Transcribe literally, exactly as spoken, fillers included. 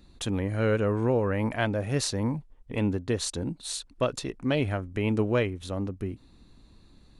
certainly heard a roaring and a hissing in the distance, but it may have been the waves on the beach.